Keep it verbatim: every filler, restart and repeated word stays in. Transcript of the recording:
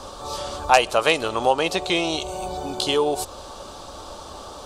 Aí, tá vendo? No momento que, em que eu